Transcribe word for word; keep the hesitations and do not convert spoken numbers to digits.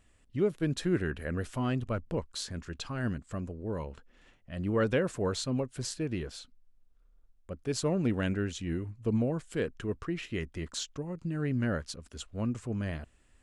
You have been tutored and refined by books and retirement from the world, and you are therefore somewhat fastidious. But this only renders you the more fit to appreciate the extraordinary merits of this wonderful man.